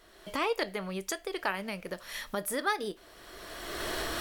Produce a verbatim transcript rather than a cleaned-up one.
タイトルでも言っちゃってるからあれなんやけど、まあ、ズバリ